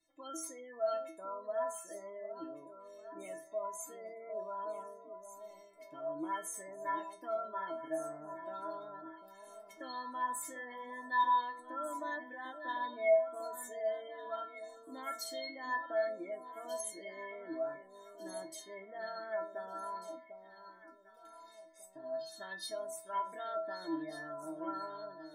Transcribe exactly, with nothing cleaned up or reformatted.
Posyła, kto ma synu, niech posyła. Kto ma syna, kto ma brata, kto ma syna, kto ma brata, niech posyła. Na trzy lata niech posyła, na trzy lata. Starsza siostra brata miała,